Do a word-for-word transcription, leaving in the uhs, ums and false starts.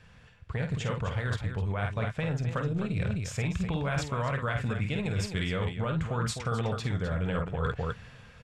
Priyanka Chopra hires people who act like fans in front of the media. Same people who asked for an autograph in the beginning of this video run towards Terminal two there at an airport.